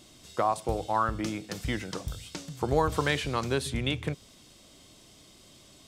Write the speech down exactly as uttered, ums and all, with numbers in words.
gospel, R and B, and fusion drummers. For more information on this unique